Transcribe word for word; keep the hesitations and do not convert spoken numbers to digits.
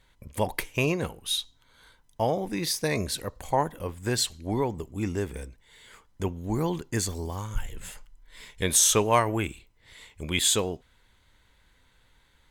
volcanoes. All these things are part of this world that we live in. The world is alive, and so are we. And we so